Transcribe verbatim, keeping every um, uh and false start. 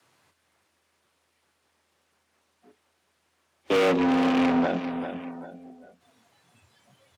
Qué lindo.